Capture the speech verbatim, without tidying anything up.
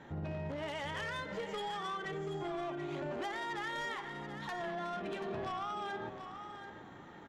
I just want it so bad. I, I love you more.